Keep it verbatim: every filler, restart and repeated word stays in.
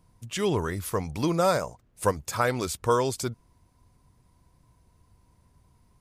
Jewelry from Blue Nile. From timeless pearls to